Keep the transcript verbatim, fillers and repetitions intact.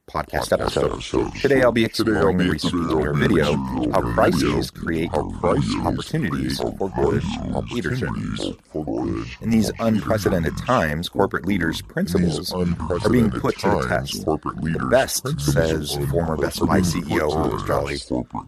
podcast episode. Today I'll be exploring a recent premiere video, How Crises Create Opportunities for Good Leadership. In these unprecedented times, corporate leaders' principles are being put to the test. The best, says former Best Buy C E O Urs Joly,